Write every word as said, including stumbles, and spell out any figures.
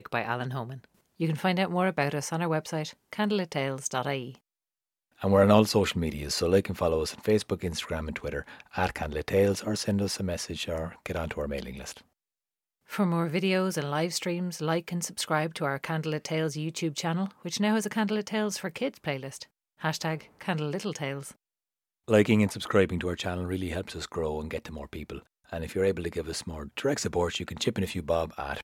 by Alan Homan. You can find out more about us on our website, candlelit tales dot I E. And we're on all social medias, so like and follow us on Facebook, Instagram and Twitter at Candlelit Tales, or send us a message or get onto our mailing list. For more videos and live streams, like and subscribe to our Candlelit Tales YouTube channel, which now has a Candlelit Tales for Kids playlist. Hashtag Candlelittle Tales. Liking and subscribing to our channel really helps us grow and get to more people. And if you're able to give us more direct support, you can chip in a few bob at